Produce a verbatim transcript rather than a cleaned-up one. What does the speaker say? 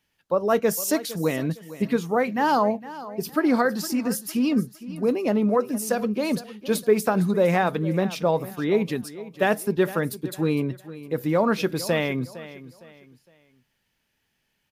but like a six win, because right now it's pretty hard to see this team winning any more than seven games just based on who they have. And you mentioned all the free agents. That's the difference between if the ownership is saying,